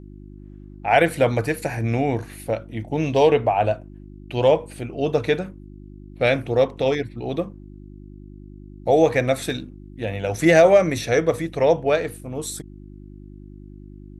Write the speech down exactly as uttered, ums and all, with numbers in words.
عارف لما تفتح النور فيكون ضارب على تراب في الأوضة كده، فاهم؟ تراب طاير في الأوضة. هو كان نفس ال... يعني لو في هوا مش هيبقى في تراب واقف في نص.